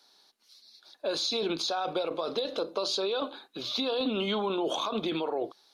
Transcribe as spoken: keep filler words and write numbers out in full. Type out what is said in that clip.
Asirem tesɛa Berbadet aṭas aya d tiɣin n yiwen n uxxam di Merruk.